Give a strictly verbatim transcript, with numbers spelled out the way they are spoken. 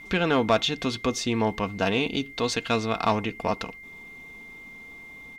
Копиране обаче този път си има оправдание и то се казва Audi Quattro.